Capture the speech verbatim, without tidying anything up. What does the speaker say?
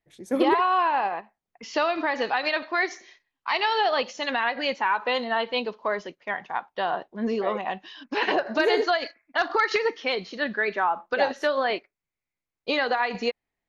actually so impressive. Yeah, so impressive. I mean, of course, I know that like cinematically it's happened, and I think, of course, like Parent Trap, duh, Lindsay Right. Lohan. But, but it's like, of course, she was a kid. She did a great job. But it was Yes. still like, you know, the idea.